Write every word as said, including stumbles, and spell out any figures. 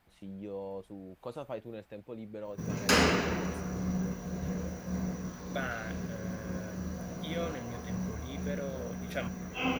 consiglio su cosa fai tu nel tempo libero. Ma eh, io nel mio tempo libero, diciamo,